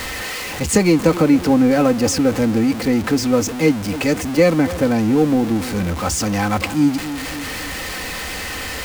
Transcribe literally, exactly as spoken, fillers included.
Egy szegény takarítónő eladja születendő ikrei közül az egyiket gyermektelen, jómódú főnökasszonyának, így